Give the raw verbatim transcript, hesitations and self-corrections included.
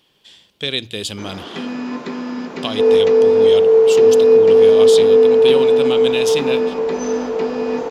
perinteisemmän taiteen puhujan suusta kuuluvia asioita, mutta Jouni, tämä menee sinne